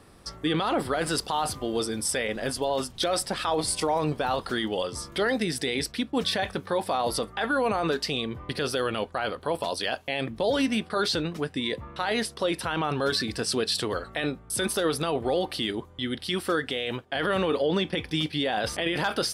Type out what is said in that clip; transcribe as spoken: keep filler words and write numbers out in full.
The amount of reses possible was insane, as well as just how strong Valkyrie was. During these days, people would check the profiles of everyone on their team, because there were no private profiles yet, and bully the person with the highest playtime on Mercy to switch to her. And since there was no role queue, you would queue for a game, everyone would only pick D P S, and you'd have to